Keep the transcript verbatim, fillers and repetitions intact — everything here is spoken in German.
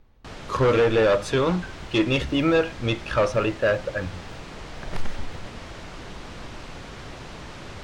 Korrelation geht nicht immer mit Kausalität einher.